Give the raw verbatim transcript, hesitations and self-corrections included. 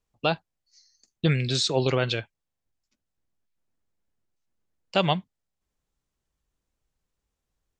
La dümdüz olur bence. Tamam.